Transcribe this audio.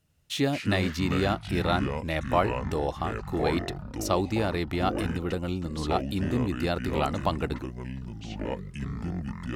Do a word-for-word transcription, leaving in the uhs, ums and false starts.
Russia, Nigeria, Iran, Nepal, Doha, Kuwait, Saudi Arabia എന്നിവിടങ്ങളിൽ നിന്നുള്ള Indian വിദ്യാർത്ഥികളാണ് പങ്കെടുക്കുക.